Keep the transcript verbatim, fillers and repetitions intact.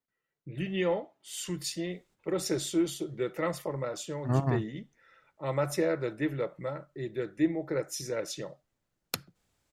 L'Union soutient le processus de transformation ah. du pays en matière de développement et de démocratisation.